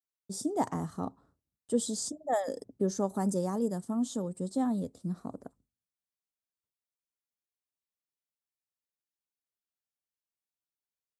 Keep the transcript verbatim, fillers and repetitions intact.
新的爱好，就是新的，比如说缓解压力的方式，我觉得这样也挺好的。